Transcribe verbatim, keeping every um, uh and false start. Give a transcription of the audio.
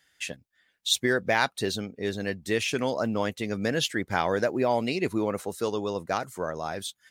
Spirit baptism is an additional anointing of ministry power that we all need if we want to fulfill the will of God for our lives.